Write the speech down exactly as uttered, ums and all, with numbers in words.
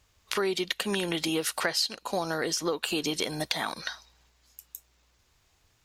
The unincorporated community of Crescent Corner is located in the town.